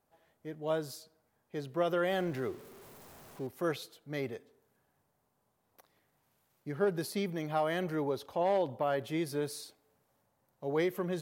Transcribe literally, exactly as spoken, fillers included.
It was his brother Andrew who first made it. You heard this evening how Andrew was called by Jesus away from his